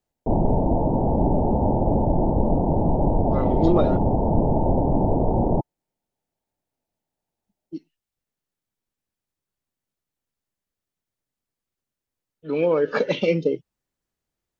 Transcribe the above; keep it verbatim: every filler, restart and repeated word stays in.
Ờ, nhưng mà đúng rồi em thấy